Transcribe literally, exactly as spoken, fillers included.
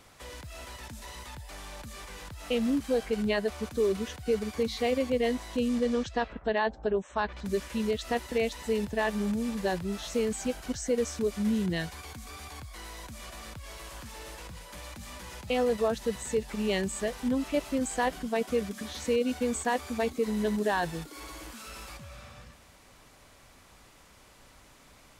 É muito acarinhada por todos. Pedro Teixeira garante que ainda não está preparado para o facto da filha estar prestes a entrar no mundo da adolescência, por ser a sua menina. Ela gosta de ser criança, não quer pensar que vai ter de crescer e pensar que vai ter um namorado.